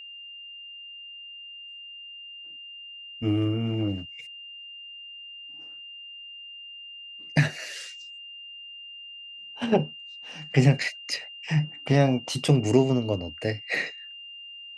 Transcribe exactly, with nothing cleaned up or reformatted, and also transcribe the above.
음, 그냥, 그냥 뒤쪽 물어보는 건 어때?